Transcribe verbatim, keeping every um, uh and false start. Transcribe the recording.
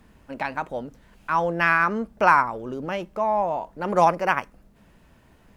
เหมือนกันครับผมเอาน้ำเปล่าหรือไม่ก็น้ำร้อนก็ได้